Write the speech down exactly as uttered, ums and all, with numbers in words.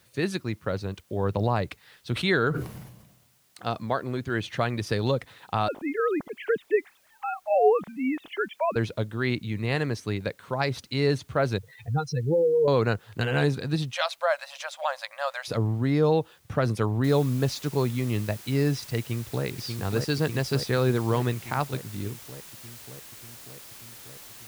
physically present or the like. So here, uh, Martin Luther is trying to say, look, uh, the early patristics, uh, all of these church fathers agree unanimously that Christ is present, and not saying, whoa, whoa, whoa, no, no, no, no, this is just bread, this is just wine. It's like, no, there's a real presence, a real mystical union that is taking place. Now, this isn't necessarily the Roman Catholic view.